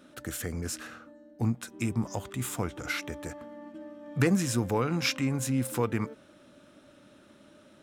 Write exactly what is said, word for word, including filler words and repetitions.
Gefängnis und eben auch die Folterstätte. Wenn Sie so wollen, stehen Sie vor dem